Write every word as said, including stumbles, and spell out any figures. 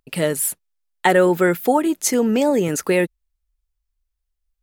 because at over forty-two million square